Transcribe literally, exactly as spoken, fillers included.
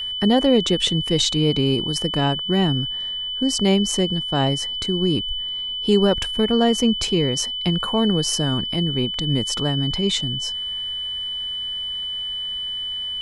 Another Egyptian fish deity was the god Rem, whose name signifies to weep. He wept fertilizing tears, and corn was sown and reaped amidst lamentations.